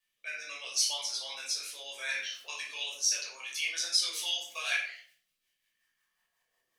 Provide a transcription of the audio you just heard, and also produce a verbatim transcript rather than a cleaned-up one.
depending on what the sponsors want and so forth, and what the goal of the setup or the team is and so forth. But